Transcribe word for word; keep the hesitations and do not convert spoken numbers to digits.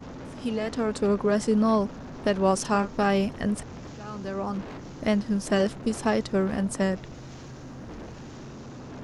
He led her to a grassy knoll that was hard by, and sat down thereon, and himself beside her, and said,